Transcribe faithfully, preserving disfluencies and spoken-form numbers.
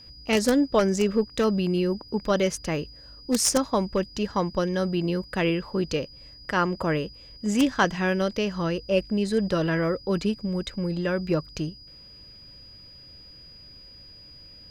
এজন পঞ্জীভুক্ত বিনিয়োগ উপদেষ্টাই উচ্চ সম্পত্তি সম্পন্ন বিনিয়োগকাৰীৰ সৈতে কাম কৰে যি সাধাৰণতে হয় এক নিযুত ডলাৰৰ অধিক মুঠ মূল্যৰ ব্যক্তি।